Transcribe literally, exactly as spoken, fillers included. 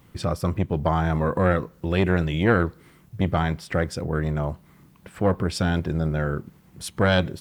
We saw some people buy them, or, or later in the year, be buying strikes that were, you know, four percent, and then their spread